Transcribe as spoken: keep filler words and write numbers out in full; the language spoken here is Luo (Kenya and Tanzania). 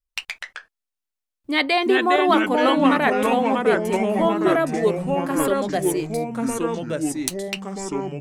Nyadendi morwako long maratong' obet e kom marabuor kasomo gaset.